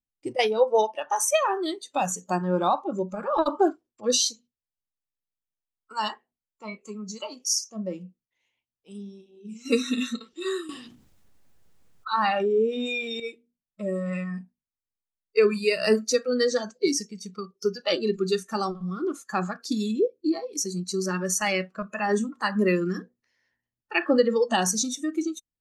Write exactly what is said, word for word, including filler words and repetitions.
Que daí eu vou pra passear, né? Tipo, ah, você tá na Europa, eu vou pra Europa. Oxi. Né? Tem, tenho direitos também. E... Aí... É... Eu ia... A gente tinha planejado isso, que tipo, tudo bem, ele podia ficar lá um ano, eu ficava aqui, e é isso. A gente usava essa época pra juntar grana, pra quando ele voltasse, a gente viu o que a gente